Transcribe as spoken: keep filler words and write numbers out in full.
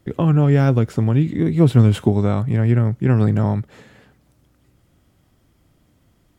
oh no, yeah, I like someone. He, he goes to another school though. You know, you don't you don't really know him.